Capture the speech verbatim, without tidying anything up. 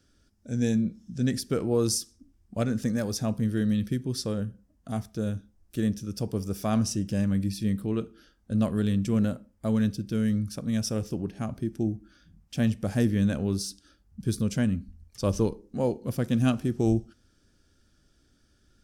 And then the next bit was, I didn't think that was helping very many people. So after getting to the top of the pharmacy game, I guess you can call it, and not really enjoying it, I went into doing something else that I thought would help people change behavior, and that was personal training. So I thought, well, if I can help people